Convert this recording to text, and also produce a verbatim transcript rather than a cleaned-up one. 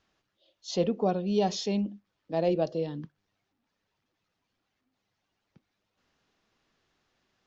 Zeruko Argia zen garai batean.